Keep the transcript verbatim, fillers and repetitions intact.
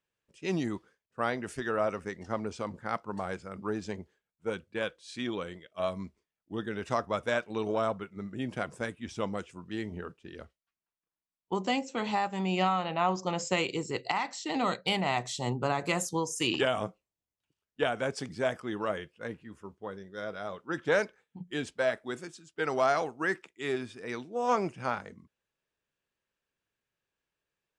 continue trying to figure out if they can come to some compromise on raising the debt ceiling. Um, we're going to talk about that in a little while, but in the meantime, thank you so much for being here, Tia. Well, thanks for having me on. And I was going to say, is it action or inaction? But I guess we'll see. Yeah. Yeah, that's exactly right. Thank you for pointing that out. Rick Dent is back with us. It's been a while. Rick is a long time